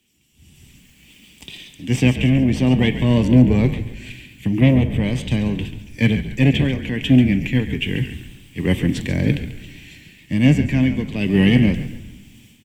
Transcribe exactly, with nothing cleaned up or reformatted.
This afternoon we celebrate Paul's new book from Greenwood Press titled Edi- Editorial Cartooning and Caricature, a Reference Guide. And as a comic book librarian,